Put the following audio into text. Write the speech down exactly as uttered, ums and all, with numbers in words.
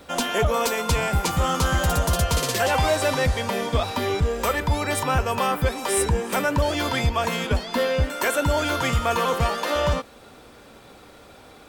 They go lenye. Now your praise make me move. Lord, you put a smile on my face. And I know you be my healer. Yes, I know you be my lover.